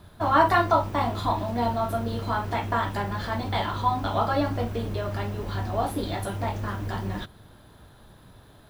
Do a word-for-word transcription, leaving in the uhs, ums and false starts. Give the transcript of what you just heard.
แต่ว่าการตกแต่งของโรงแรมเราจะมีความแตกต่างกันนะคะในแต่ละห้องแต่ว่าก็ยังเป็นธีมเดียวกันอยู่ค่ะแต่ว่าสีอาจจะแตกต่างกันนะคะ